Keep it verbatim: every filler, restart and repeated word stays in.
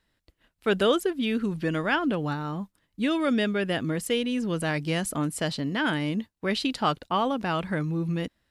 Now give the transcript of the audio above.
For those of you who've been around a while, you'll remember that Mercedes was our guest on session nine, where she talked all about her movement